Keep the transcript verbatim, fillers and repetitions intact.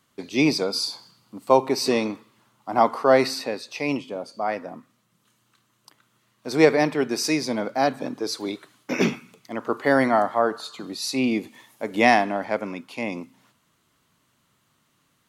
of Jesus and focusing on how Christ has changed us by them. As we have entered the season of Advent this week and are preparing our hearts to receive again our heavenly King,